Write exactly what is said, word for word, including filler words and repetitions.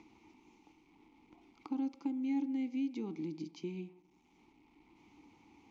короткомерные видео для детей